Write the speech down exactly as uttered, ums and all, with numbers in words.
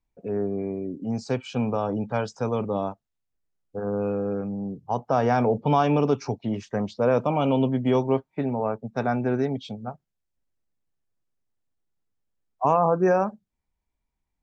E, Inception'da, Interstellar'da, e, hatta yani Oppenheimer'ı da çok iyi işlemişler. Evet ama hani onu bir biyografi filmi olarak nitelendirdiğim için ben. Aa hadi ya.